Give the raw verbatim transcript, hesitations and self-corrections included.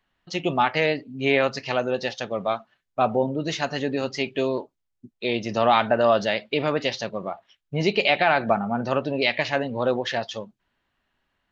হচ্ছে একটু মাঠে গিয়ে হচ্ছে খেলাধুলার চেষ্টা করবা, বা বন্ধুদের সাথে যদি হচ্ছে একটু এই যে ধরো আড্ডা দেওয়া যায় এভাবে চেষ্টা করবা। নিজেকে একা রাখবা না, মানে ধরো তুমি একা সারাদিন ঘরে বসে আছো,